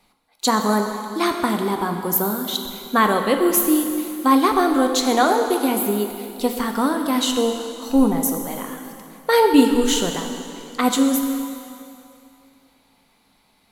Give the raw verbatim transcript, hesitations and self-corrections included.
جوان لب بر لبم گذاشت، مرا ببوسید و لبم را چنان بگزید که فگار گشت و خون از او برفت. من بیهوش شدم. عجوز